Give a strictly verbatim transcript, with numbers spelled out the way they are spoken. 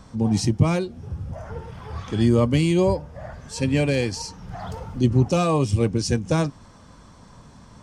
municipal, querido amigo, señores diputados, representantes.